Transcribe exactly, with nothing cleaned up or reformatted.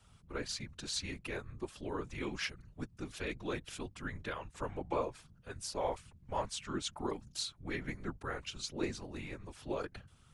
but I seemed to see again the floor of the ocean, with the vague light filtering down from above, and soft, monstrous growths waving their branches lazily in the flood.